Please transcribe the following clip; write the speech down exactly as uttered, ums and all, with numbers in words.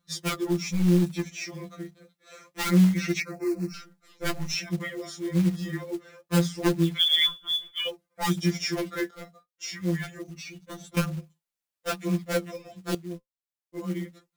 Сподручнее с девчонкой-то, парнишечка бы лучше, обучил бы его своему делу, пособник сделал, а с девчонкой как, чему я ее учить не стану. Потом подумал, подумал, говорит,